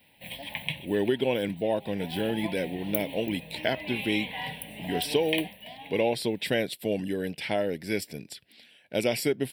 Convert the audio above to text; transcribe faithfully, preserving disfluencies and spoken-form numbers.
where we're going to embark on a journey that will not only captivate your soul, but also transform your entire existence. As I said before,